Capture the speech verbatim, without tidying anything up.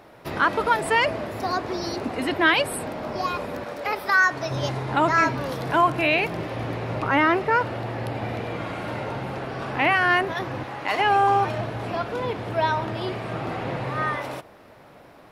आपको कौन सा है? Strawberry. Is it nice? Yes. Strawberry. Okay. Okay. Ayan का? Ayan. Hello. Chocolate brownie.